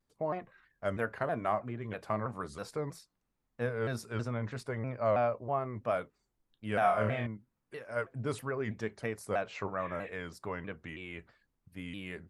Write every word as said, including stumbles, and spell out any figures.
point, and they're kind of not meeting a ton of resistance. It is, is an interesting uh, one, but yeah, I mean, uh, this really dictates that Sharona is going to be the